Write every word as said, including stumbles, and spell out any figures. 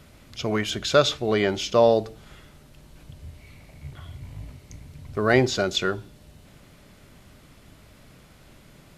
So we successfully installed the rain sensor.